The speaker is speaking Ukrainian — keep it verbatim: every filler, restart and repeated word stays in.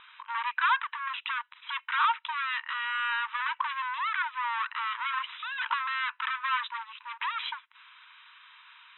нарікати, тому що ці правки е, великою мірою, е, не усі, але переважна їхня більшість,